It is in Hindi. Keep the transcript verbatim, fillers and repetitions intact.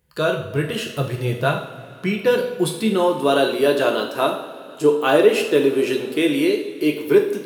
कर ब्रिटिश अभिनेता पीटर उस्टिनौव द्वारा लिया जाना था, जो आयरिश टेलीविज़न के लिए एक वृत्त